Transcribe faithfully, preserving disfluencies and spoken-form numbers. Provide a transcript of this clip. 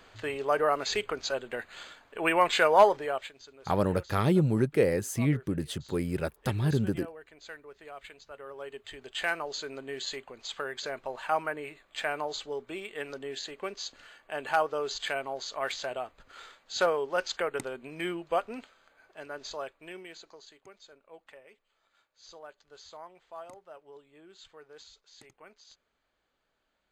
the Lightorama sequence editor. We won't show all of the options in this. அவனோட காயம் முழுக்க சீழ் பிடிச்சு போய் ரத்தமா இருந்தது. We're concerned with the options that are related to the channels in the new sequence. For example, how many channels will be in the new sequence and how those channels are set up. So let's go to the new button and then select new musical sequence and OK. Select the song file that we'll use for this sequence.